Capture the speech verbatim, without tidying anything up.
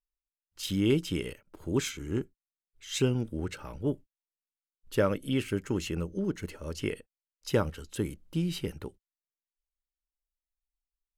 节俭朴实，身无长物，将衣食住行的物质条件降至最低限度。